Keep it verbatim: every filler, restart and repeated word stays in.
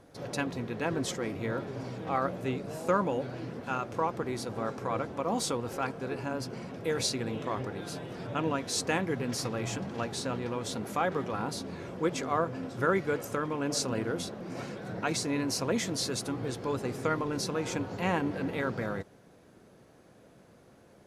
Attempting to demonstrate here are the thermal uh, properties of our product, but also the fact that it has air sealing properties. Unlike standard insulation like cellulose and fiberglass, which are very good thermal insulators, Icynene insulation system is both a thermal insulation and an air barrier.